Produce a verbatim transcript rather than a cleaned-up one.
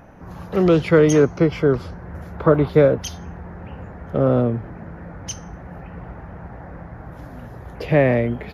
I'm gonna try to get a picture of party cat's um, tag.